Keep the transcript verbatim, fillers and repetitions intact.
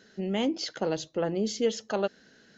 Menys que les planícies que la...